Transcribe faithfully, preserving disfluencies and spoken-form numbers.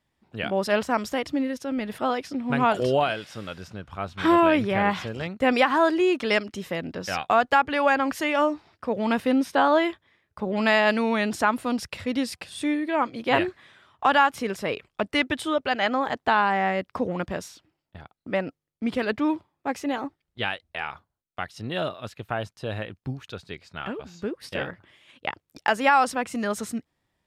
Ja. Vores allesammen statsminister, Mette Frederiksen, hun Man holdt... Man gruer altid, når det er sådan et pressemøde, der bliver indkaldt til, ikke? Dem, jeg havde lige glemt, de fandtes. Ja. Og der blev annonceret, corona findes stadig. Corona er nu en samfundskritisk sygdom igen. Ja. Og der er tiltag. Og det betyder blandt andet, at der er et coronapas. Ja. Men Michael, er du vaccineret? Jeg er vaccineret og skal faktisk til at have et boosterstik snart. Oh, også. Booster. Ja. ja. Altså, jeg er også vaccineret, så sådan